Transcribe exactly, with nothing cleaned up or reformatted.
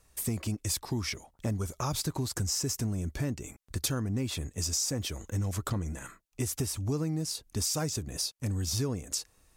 Thinking is crucial, and with obstacles consistently impending, determination is essential in overcoming them. It's this willingness, decisiveness, and resilience